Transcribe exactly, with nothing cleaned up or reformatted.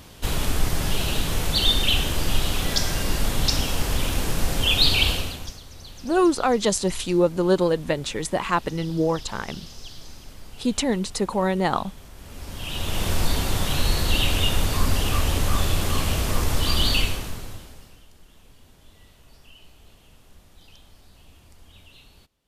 Those are just a few of the little adventures that happen in wartime. He turned to Coronel.